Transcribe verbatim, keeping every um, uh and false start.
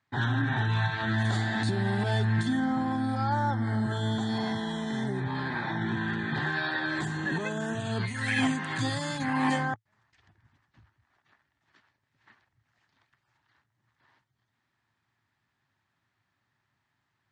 To make you love me, but everything